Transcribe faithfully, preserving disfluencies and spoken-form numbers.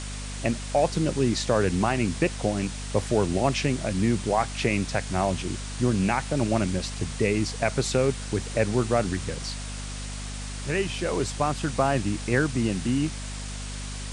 and ultimately started mining Bitcoin before launching a new blockchain technology. You're not going to want to miss today's episode with Edward Rodriguez. Today's show is sponsored by the Airbnb